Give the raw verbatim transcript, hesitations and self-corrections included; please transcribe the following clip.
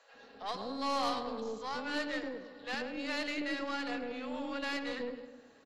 الله الصمد لم يلد ولم يولد